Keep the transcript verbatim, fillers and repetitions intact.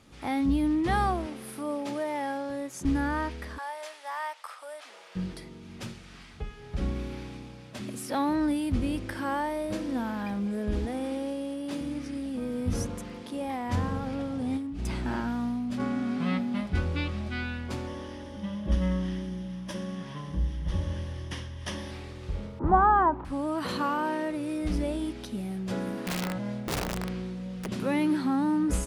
And you know full well it's not 'cause I couldn't. It's only because I'm the laziest gal in town. My poor heart is aching to bring home